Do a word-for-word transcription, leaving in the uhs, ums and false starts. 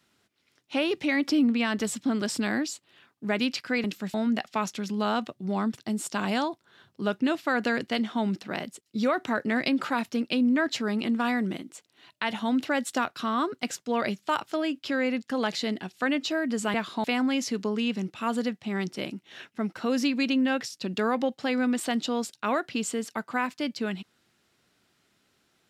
Hey, Parenting Beyond Discipline listeners. Ready to create a home that fosters love, warmth, and style? Look no further than Home Threads, your partner in crafting a nurturing environment. At home threads dot com, explore a thoughtfully curated collection of furniture designed for home families who believe in positive parenting. From cozy reading nooks to durable playroom essentials, our pieces are crafted to enhance